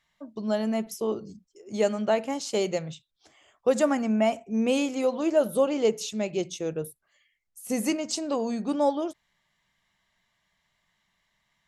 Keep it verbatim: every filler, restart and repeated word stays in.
Bunların hepsi o yanındayken şey demiş. Hocam hani me- mail yoluyla zor iletişime geçiyoruz. Sizin için de uygun olur.